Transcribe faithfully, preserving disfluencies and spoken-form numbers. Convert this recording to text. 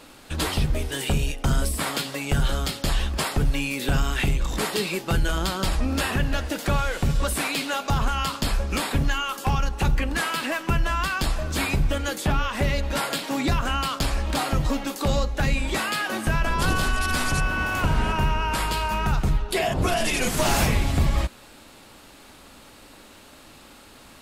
कुछ भी नहीं आसान यहाँ, अपनी राहें खुद ही बना। मेहनत कर, पसीना बहा, रुकना और थकना है मना। जीतना चाहे कर तू यहाँ, कर खुद को तैयार जरा। Get ready to fight.